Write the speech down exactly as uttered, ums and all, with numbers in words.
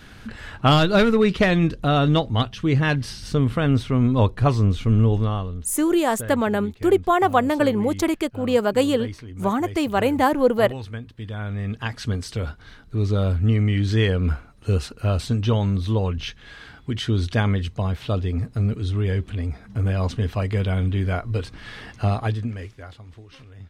Uh, over the weekend, uh, not much. We had some friends from, or cousins from Northern Ireland. சூரிய அஸ்தமனம் துடிப்பான வண்ணங்களின் மூச்சடைக்க கூடிய வகையில் வானத்தை வரைந்தார் ஒருவர். I was meant to be down in Axminster. There was a new museum, the uh, Saint John's Lodge, which was damaged by flooding, and it was reopening. And they asked me if I go down and do that, but uh, I didn't make that, unfortunately.